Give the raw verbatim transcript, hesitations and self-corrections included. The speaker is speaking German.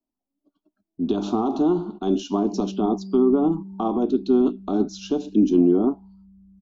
Der Vater, ein Schweizer Staatsbürger, arbeitete als Chefingenieur